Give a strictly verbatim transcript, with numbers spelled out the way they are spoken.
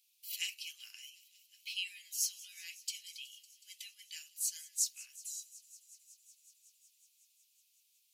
Faculae appear in solar activity with or without sunspots.